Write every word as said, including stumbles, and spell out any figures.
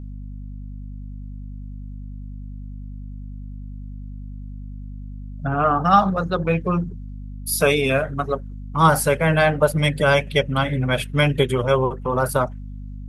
हाँ हाँ, मतलब बिल्कुल सही है मतलब। हाँ, सेकंड हैंड बस में क्या है कि अपना इन्वेस्टमेंट जो है वो थोड़ा सा